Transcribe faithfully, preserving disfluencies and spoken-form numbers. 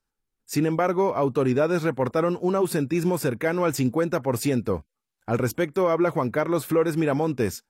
Sin embargo, autoridades reportaron un ausentismo cercano al cincuenta por ciento. Al respecto habla Juan Carlos Flores Miramontes,